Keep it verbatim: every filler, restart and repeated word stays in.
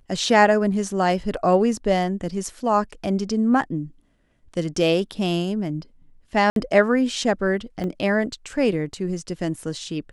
A shadow in his life had always been that his flock ended in mutton, that a day came and found every shepherd an errant traitor to his defenseless sheep.